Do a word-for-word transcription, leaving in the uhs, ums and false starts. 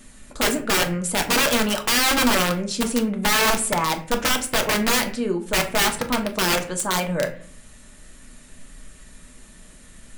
Pleasant Garden sat little Annie all alone. She seemed very sad, for drops that were not dew fell fast upon the flowers beside her.